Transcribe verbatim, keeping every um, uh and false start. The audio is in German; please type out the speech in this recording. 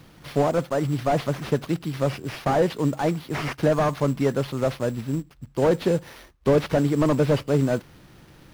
forderst, weil ich nicht weiß, was ist jetzt richtig, was ist falsch, und eigentlich ist es clever von dir, dass du sagst, weil die sind Deutsche, Deutsch kann ich immer noch besser sprechen als